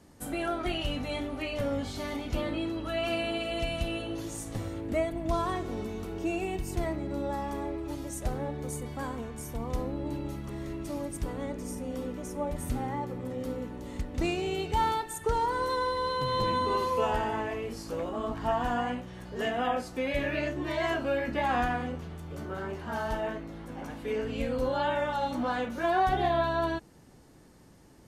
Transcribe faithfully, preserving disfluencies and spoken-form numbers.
Believe in we'll shine again in grace. Then why do we keep stranded alive when this earth was divided so? To expand to see His word is heavenly. Be God's glow. We will fly so high. Let our spirit never die. In my heart, I feel you are all my brother.